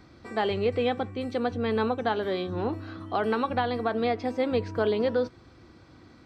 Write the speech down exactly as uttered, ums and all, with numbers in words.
डालेंगे। तो यहाँ पर तीन चम्मच मैं नमक डाल रही हूँ और नमक डालने के बाद में अच्छा से मिक्स कर लेंगे दोस्तों।